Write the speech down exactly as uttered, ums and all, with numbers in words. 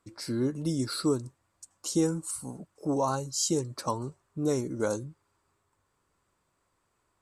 直隶顺天府固安县城内人。